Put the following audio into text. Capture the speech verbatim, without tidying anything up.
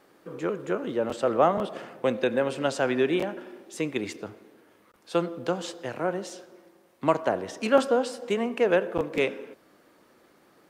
Yo, yo, y ya nos salvamos o entendemos una sabiduría sin Cristo. Son dos errores mortales. Y los dos tienen que ver con que